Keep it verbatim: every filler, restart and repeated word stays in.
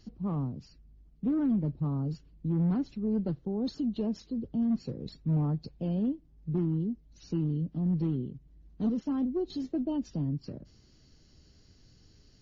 Pause. During the pause, you must read the four suggested answers marked A, B, C, and D, and decide which is the best answer.